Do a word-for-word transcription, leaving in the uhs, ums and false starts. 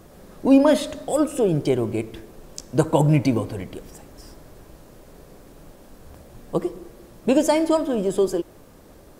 we must also interrogate the cognitive authority of science, okay? Because science also is a social.